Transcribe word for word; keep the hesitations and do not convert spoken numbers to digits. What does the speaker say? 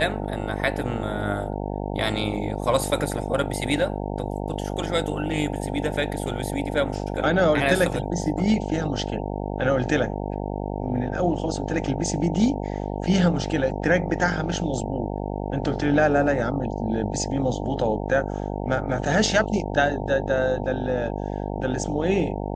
ان حاتم آه، يعني خلاص فكس لحوار البي سي بي ده. انت كنت كل شويه تقول لي البي سي بي ده فاكس والبي سي بي دي فيها مشكله. انا قلت احنا لك البي سي بي فيها مشكله. انا قلت لك من الاول خالص، قلت لك البي سي بي دي فيها مشكله، التراك بتاعها مش مظبوط. انت قلت لي لا لا لا يا عم البي سي بي مظبوطه وبتاع. ما, ما فيهاش يا ابني. ده ده ده ده اللي ده اللي اسمه ايه